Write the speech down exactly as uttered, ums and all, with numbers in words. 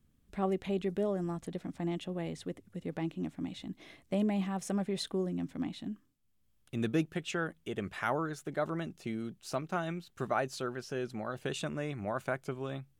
probably paid your bill in lots of different financial ways with, with your banking information. They may have some of your schooling information. In the big picture, it empowers the government to sometimes provide services more efficiently, more effectively.